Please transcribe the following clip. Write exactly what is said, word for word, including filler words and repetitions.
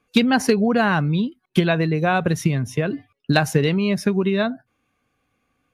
¿quién me asegura a mí que la delegada presidencial, la Seremi de Seguridad,